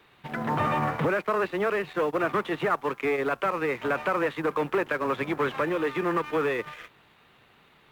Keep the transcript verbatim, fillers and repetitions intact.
Buenas tardes, señores, o buenas noches ya, porque la tarde, la tarde ha sido completa con los equipos españoles y uno no puede...